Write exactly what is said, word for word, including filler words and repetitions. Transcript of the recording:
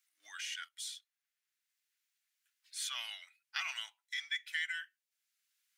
warships. So, I don't know, indicator?